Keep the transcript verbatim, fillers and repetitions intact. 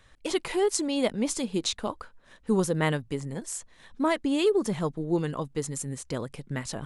It occurred to me that Mister Hitchcock, who was a man of business, might be able to help a woman of business in this delicate matter.